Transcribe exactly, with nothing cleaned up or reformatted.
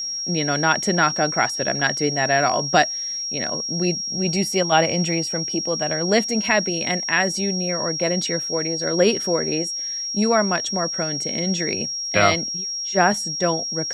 you know, not to knock on CrossFit. I'm not doing that at all. But, you know, we, we do see a lot of injuries from people that are lifting heavy. And as you near or get into your forties or late forties, you are much more prone to injury. Yeah. And you just don't recover.